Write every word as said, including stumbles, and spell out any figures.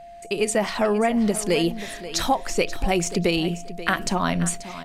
It is a horrendously toxic place to be at times.